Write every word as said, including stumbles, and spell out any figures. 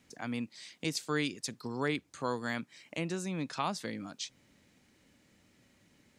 I mean, it's free, it's a great program, and it doesn't even cost very much.